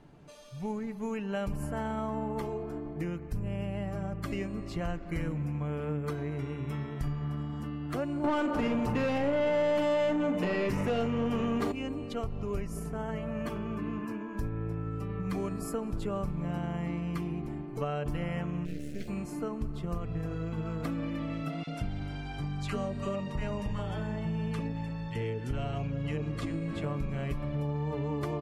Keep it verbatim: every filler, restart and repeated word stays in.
Vui vui làm sao được nghe tiếng cha kêu mời, hân hoan tìm đến để dâng hiến cho tuổi xanh, muốn sống cho Ngài và đem sức sống cho đời, cho con theo mãi để làm nhân chứng cho Ngài thôi.